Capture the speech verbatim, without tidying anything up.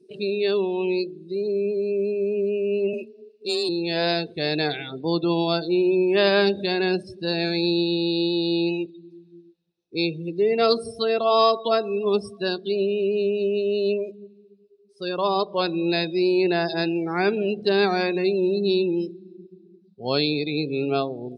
يوم الدين إياك نعبد وإياك نستعين اهدنا الصراط المستقيم صراط الذين أنعمت عليهم غير المغضوب